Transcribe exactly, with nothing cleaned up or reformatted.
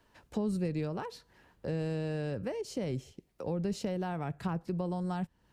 poz veriyorlar ee, ve şey orada şeyler var, kalpli balonlar